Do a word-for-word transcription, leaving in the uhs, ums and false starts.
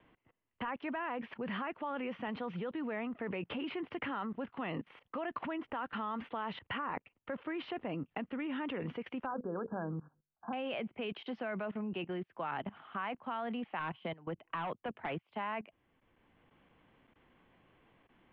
Pack your bags with high-quality essentials you'll be wearing for vacations to come with Quince. Go to quince.com slash pack for free shipping and three hundred sixty-five day returns. Hey, it's Paige DeSorbo from Giggly Squad. High-quality fashion without the price tag.